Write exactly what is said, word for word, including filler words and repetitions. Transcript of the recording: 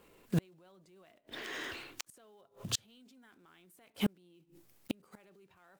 they will do it. So changing that mindset can be incredibly powerful.